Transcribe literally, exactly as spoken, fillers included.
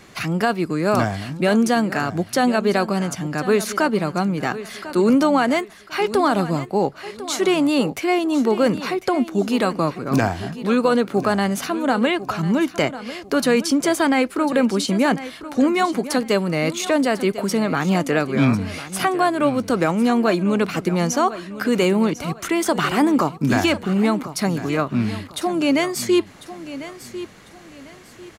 단갑이고요. 네. 면장갑, 목장갑이라고 하는 장갑을 수갑이라고 합니다. 또 운동화는 활동화라고 하고 추리닝, 트레이닝복은 활동복이라고 하고요. 네. 물건을 보관하는 사물함을 관물대, 또 저희 진짜 사나이 프로그램 보시면 복명 복착 때문에 출연자들이 고생을 많이 하더라고요. 음. 상관으로부터 명령과 임무를 받으면서 그 내용을 되풀이해서 말하는 거, 이게 복명 복창이고요. 음. 총기는 수입